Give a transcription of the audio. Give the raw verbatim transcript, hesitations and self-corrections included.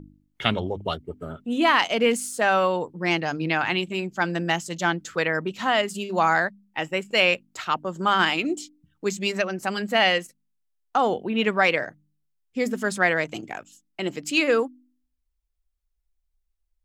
kind of look like with that? Yeah, it is so random, you know, anything from the message on Twitter, because you are, as they say, top of mind, which means that when someone says, oh, we need a writer, here's the first writer I think of. And if it's you,